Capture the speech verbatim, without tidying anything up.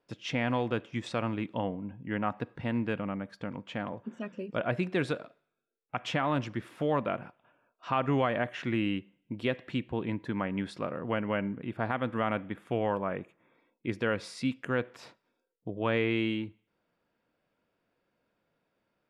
the channel that you suddenly own. You're not dependent on an external channel. Exactly. But I think there's a, a challenge before that. How do I actually get people into my newsletter? When, when if I haven't run it before, like, is there a secret way